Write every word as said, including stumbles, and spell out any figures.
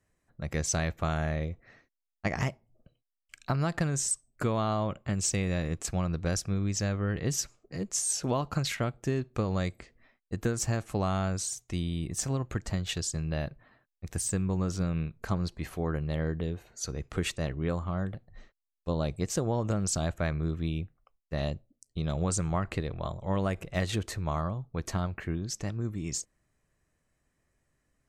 like a sci-fi. Like I, I'm not gonna go out and say that it's one of the best movies ever. It's it's well constructed, but like it does have flaws. The it's a little pretentious in that like the symbolism comes before the narrative, so they push that real hard. But like it's a well done sci-fi movie that, you know, wasn't marketed well. Or like Edge of Tomorrow with Tom Cruise. That movie is